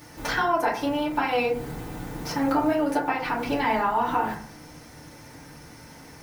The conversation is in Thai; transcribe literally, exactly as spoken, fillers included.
ถ้าออกจากที่นี่ไปฉันก็ไม่รู้จะไปทำที่ไหนแล้วอะค่ะ